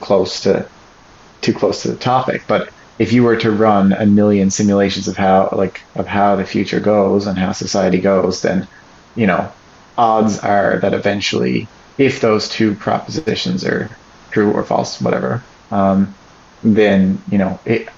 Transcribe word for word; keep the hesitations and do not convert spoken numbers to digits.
close to too close to the topic, but if you were to run a million simulations of how like of how the future goes and how society goes, then, you know, odds are that eventually, if those two propositions are true or false, whatever, um, then, you know, it,